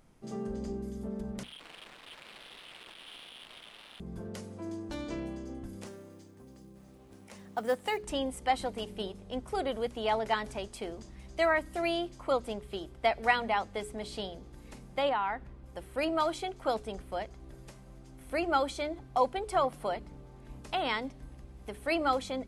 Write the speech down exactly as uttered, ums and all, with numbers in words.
Of the thirteen specialty feet included with the Elegante two, there are three quilting feet that round out this machine. They are the free motion quilting foot, free motion open toe foot, and the free motion